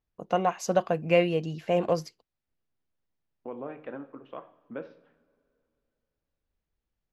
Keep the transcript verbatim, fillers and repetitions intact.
واطلع صدقة جارية ليه، فاهم قصدي؟ والله كلامك كله صح، بس